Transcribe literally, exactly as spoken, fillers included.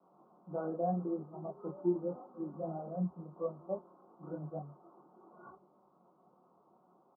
The island is one of the few West Frisian Islands in the province of Brunssum.